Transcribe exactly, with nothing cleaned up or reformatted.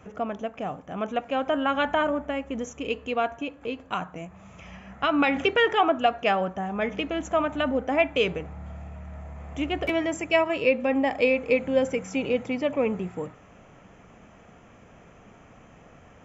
का मतलब क्या होता है? मतलब क्या होता है? लगातार होता है कि जिसके एक के बाद के एक आते हैं। अब मल्टीपल का मतलब क्या होता है? मल्टीपल्स का मतलब होता है टेबल, ठीक है। तो टेबल जैसे क्या होगा? Eight one eight, eight to sixteen, eight three twenty four.